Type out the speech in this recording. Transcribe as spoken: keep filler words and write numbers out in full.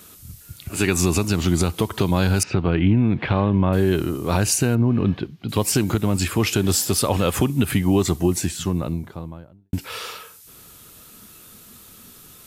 Das ist ja ganz interessant, Sie haben schon gesagt, Doktor May heißt er bei Ihnen, Karl May heißt er nun und trotzdem könnte man sich vorstellen, dass das auch eine erfundene Figur ist, obwohl es sich schon an Karl May anlehnt.